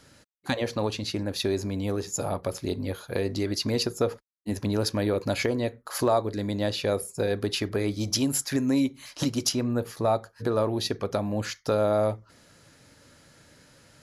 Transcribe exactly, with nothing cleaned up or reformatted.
Конечно, очень сильно все изменилось за последних девять месяцев. Изменилось мое отношение к флагу. Для меня сейчас БЧБ единственный легитимный флаг Беларуси, потому что